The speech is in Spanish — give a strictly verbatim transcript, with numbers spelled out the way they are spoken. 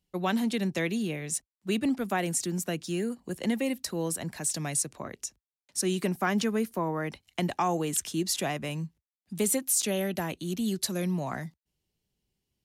For one hundred thirty years, we've been providing students like you with innovative tools and customized support, so you can find your way forward and always keep striving. Visit strayer dot e d u to learn more.